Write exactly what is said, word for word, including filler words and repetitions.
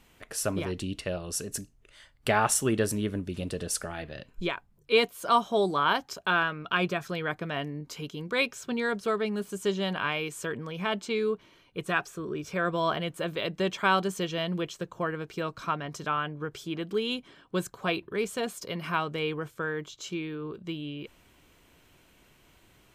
some yeah. of the details. It's ghastly doesn't even begin to describe it. Yeah. It's a whole lot. Um, I definitely recommend taking breaks when you're absorbing this decision. I certainly had to. It's absolutely terrible. And it's a, the trial decision, which the Court of Appeal commented on repeatedly, was quite racist in how they referred to the